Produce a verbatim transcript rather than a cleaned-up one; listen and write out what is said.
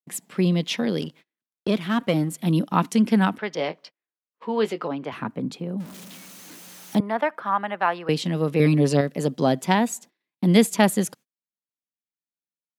prematurely. It happens, and you often cannot predict who is it going to happen to. Another common evaluation of ovarian reserve is a blood test, and this test is